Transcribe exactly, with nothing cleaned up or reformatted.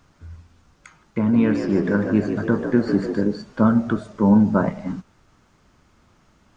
Ten years later his adoptive sister is turned to stone by Anne.